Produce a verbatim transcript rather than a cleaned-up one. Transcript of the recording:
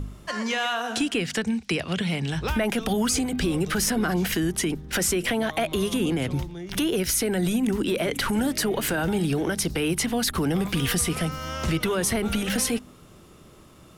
Kig efter den der, hvor du handler. Man kan bruge sine penge på så mange fede ting. Forsikringer er ikke en af dem. G F sender lige nu i alt et hundrede og toogfyrre millioner tilbage til vores kunder med bilforsikring. Vil du også have en bilforsikring?